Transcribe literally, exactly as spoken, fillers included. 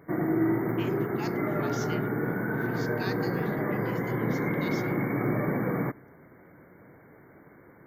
El ducat va ser confiscat en els dominis de la Santa Seu.